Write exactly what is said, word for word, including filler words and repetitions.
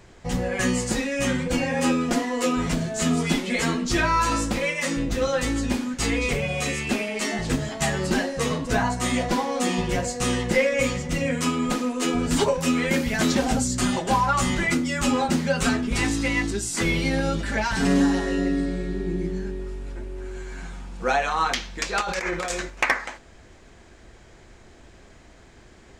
To see you cry. Right on. Good job, everybody.